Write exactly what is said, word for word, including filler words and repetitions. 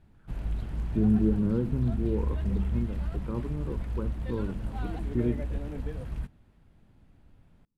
During the American War of Independence, the governor of West Florida was killed.